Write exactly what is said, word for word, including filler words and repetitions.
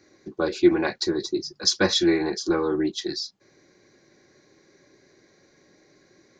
by human activities, especially in its lower reaches.